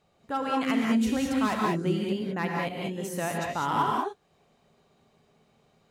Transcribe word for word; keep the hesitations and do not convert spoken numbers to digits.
Go in and literally type lead magnet in the search bar.